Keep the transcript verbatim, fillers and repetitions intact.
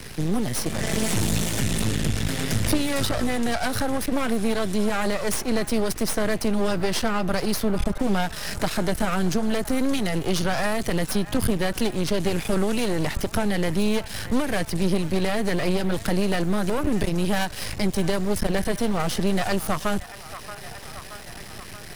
المناسبة. في شأن آخر وفي معرض رده على أسئلة واستفسارات نواب الشعب، رئيس الحكومة تحدث عن جملة من الإجراءات التي اتخذت لإيجاد الحلول للاحتقان الذي مرت به البلاد الأيام القليلة الماضية، ومن بينها انتداب ثلاثة وعشرين ألف عاطل